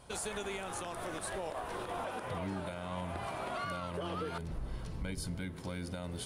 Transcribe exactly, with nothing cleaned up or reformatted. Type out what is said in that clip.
This into the end zone for the score. We were down, down early and made some big plays down the